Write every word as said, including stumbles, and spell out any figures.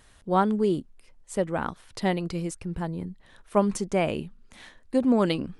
"One week," said Ralph, turning to his companion, "from today. Good morning.